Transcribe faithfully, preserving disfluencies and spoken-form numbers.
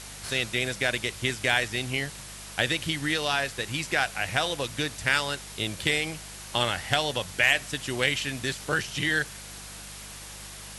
saying Dana's got to get his guys in here. I think he realized that he's got a hell of a good talent in King on a hell of a bad situation this first year.